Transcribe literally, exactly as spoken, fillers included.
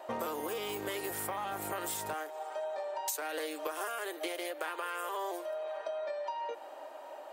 but we ain't make it far from the start. So I left you behind and did it by my own.